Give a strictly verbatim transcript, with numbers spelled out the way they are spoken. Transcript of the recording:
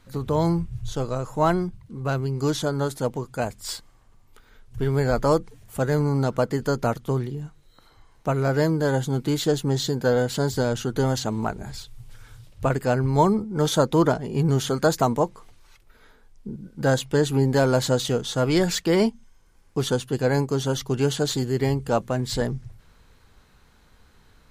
Tothom, soc el Juan, benvinguts al nostre podcast. Primer de tot, farem una petita tertúlia. Parlarem de les notícies més interessants de les últimes setmanes, perquè el món no s'atura i nosaltres tampoc. Després vindrà la sessió "Sabies què?". Us explicarem coses curioses i direm què pensem.